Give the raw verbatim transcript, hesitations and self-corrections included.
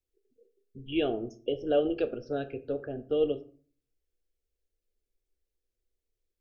Jones es la única persona que toca en todos los